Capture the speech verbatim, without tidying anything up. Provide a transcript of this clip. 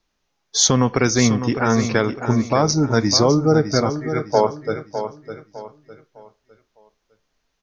Sono presenti anche alcuni puzzle da risolvere per aprire porte.